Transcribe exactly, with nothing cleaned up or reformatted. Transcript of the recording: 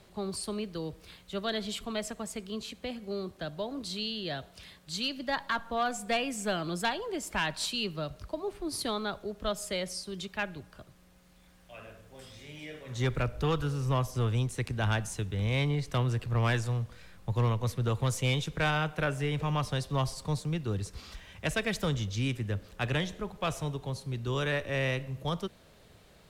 consumidor. Giovana, a gente começa com a seguinte pergunta. Bom dia. Dívida após dez anos ainda está ativa? Como funciona o processo de caduca? Olha, bom dia, bom dia para todos os nossos ouvintes aqui da Rádio C B N. Estamos aqui para mais um, uma coluna Consumidor Consciente para trazer informações para os nossos consumidores. Essa questão de dívida, a grande preocupação do consumidor é, é enquanto